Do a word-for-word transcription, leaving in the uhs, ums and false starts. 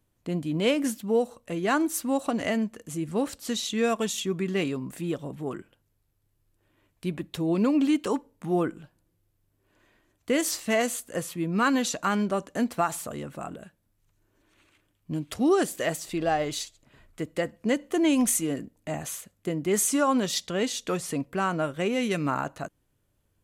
denn die nächste Woche, ein ganz Wochenende, sie fünfzigjähriges Jubiläum wäre wohl. Die Betonung liegt ob wohl. Das Fest ist wie manch andert ins Wasser gefallen. Nun truest es vielleicht, dass das nicht den Einzigen ist, denn das Jahr einen Strich durch seine Planerei gemacht hat.